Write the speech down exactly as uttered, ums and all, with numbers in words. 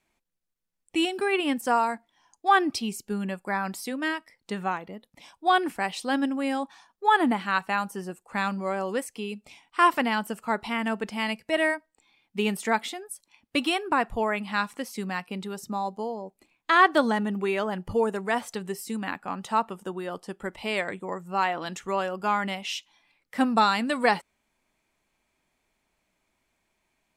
The ingredients are one teaspoon of ground sumac, divided, one fresh lemon wheel, one and a half ounces of Crown Royal whiskey, half an ounce of Carpano Botanic bitter. The instructions: begin by pouring half the sumac into a small bowl. Add the lemon wheel and pour the rest of the sumac on top of the wheel to prepare your violent royal garnish. Combine the rest